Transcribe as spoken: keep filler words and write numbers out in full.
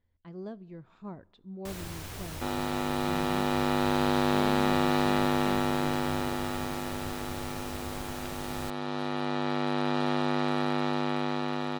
I love your heart more than your flesh.